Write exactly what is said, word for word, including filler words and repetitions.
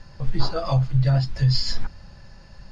Officer of Justice.